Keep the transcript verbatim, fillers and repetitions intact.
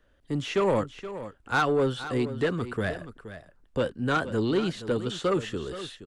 In short, I was a Democrat, but not the least of a socialist.